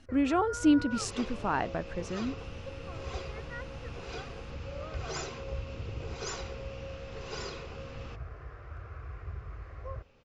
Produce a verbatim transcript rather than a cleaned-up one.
Roujon seemed to be stupefied by prison.